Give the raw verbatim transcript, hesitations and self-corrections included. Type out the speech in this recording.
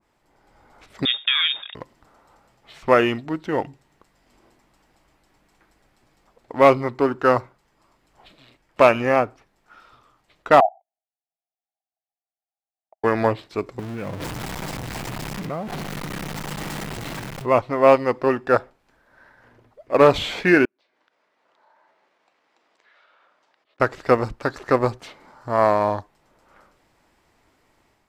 своим путем. Важно только понять, как вы можете это сделать. Да? Важно, важно только расширить, так сказать, так сказать, а,